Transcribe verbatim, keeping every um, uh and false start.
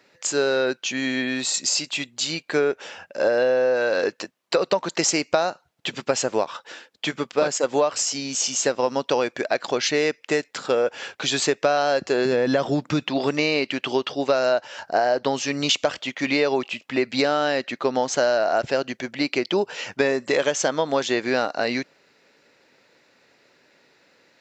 heu, tu si si tu te dis que, heu, t tant tant que tu essayes pas, tu peux pas savoir. Tu peux pas Ouais. savoir si si ça vraiment tu aurais pu accrocher, peut-être, heu, que je sais pas, te la roue peut tourner et tu te retrouves à à dans une niche particulière où tu te plais bien et tu commences à à faire du public et tout. Beh, dès récemment, moi, j'ai vu un un You